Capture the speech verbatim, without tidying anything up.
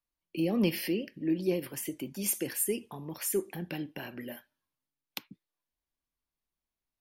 Et en effet, le lièvre s'était dispersé en morceaux impalpables.